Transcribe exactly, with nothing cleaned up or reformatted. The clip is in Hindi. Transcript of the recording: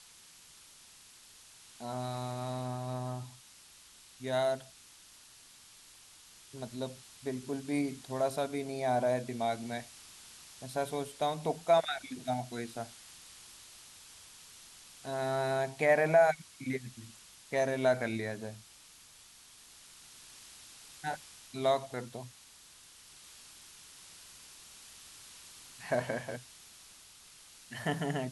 आ, यार मतलब बिल्कुल भी थोड़ा सा भी नहीं आ रहा है दिमाग में। ऐसा सोचता हूँ, तुक्का मार लेता हूँ कोई सा। आ, केरला कर लिया जाए। केरला कर लिया जाए। हाँ, लॉक कर दो।